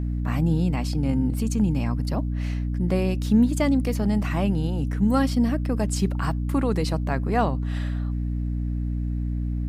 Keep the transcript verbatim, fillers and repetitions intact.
많이 나시는 시즌이네요. 그죠? 근데 김희자님께서는 다행히 근무하시는 학교가 집 앞으로 되셨다고요.